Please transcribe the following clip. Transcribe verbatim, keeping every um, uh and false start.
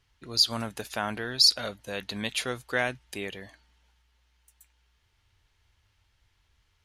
He was one of the founders of the Dimitrovgrad Theatre.